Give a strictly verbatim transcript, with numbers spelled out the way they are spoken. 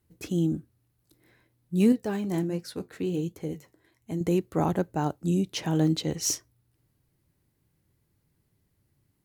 the team. New dynamics were created, and they brought about new challenges.